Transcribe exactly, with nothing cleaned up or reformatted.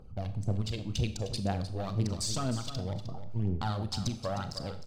Like, which he, which he talks about as well. He's got so much to offer, mm. uh, which he did for us. So